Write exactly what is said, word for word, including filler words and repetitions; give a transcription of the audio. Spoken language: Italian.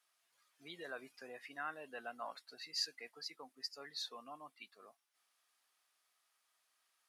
Vide la vittoria finale della Nortosis che così conquistò il suo nono titolo.